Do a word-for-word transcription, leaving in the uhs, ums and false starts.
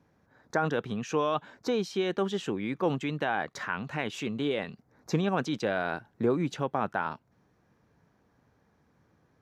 张哲平说，这些都是属于共军的常态训练。请听央广记者刘玉秋报道。